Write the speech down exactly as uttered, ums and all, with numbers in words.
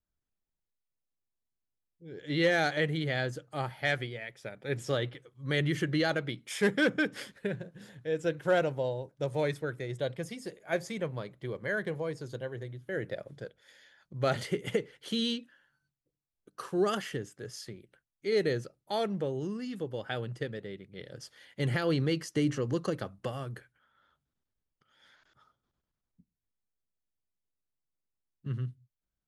Yeah, and he has a heavy accent. It's like, man, you should be on a beach. It's incredible the voice work that he's done because he's I've seen him like do American voices and everything. He's very talented. But he crushes this scene. It is unbelievable how intimidating he is and how he makes Daedra look like a bug. Hmm.